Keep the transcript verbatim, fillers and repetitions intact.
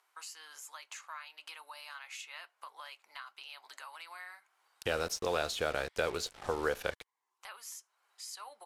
versus, like, trying to get away on a ship, but, like, not being able to go anywhere. Yeah, that's The Last Jedi. That was horrific. That was so